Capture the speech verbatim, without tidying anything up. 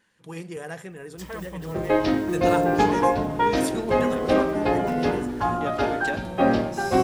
pueden llegar a generar. Es una historia que yo creo que tendrá miles, miles, y aprovechar.